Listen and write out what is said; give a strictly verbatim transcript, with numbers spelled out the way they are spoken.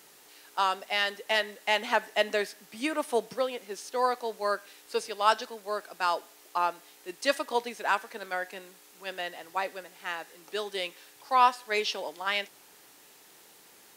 Um, and, and, and, have, and there's beautiful, brilliant historical work, sociological work about um, the difficulties that African American women and white women have in building cross-racial alliances.